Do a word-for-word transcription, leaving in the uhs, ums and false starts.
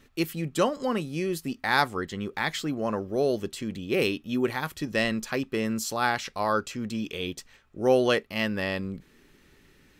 If you don't want to use the average and you actually want to roll the two d eight, you would have to then type in slash r two d eight, roll it, and then